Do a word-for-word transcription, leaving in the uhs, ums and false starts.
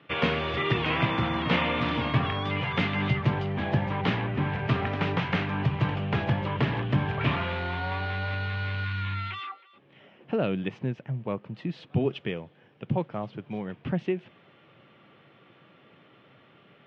Hello listeners and welcome to Sportspiel, the podcast with more impressive